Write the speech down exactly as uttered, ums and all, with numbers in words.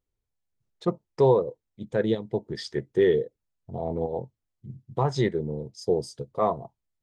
ちょっとイタリアンっぽくしてて、あの、バジルのソースとか、